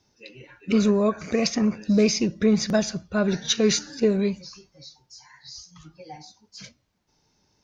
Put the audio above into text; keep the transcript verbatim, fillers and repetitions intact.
His work presents basic principles of public choice theory.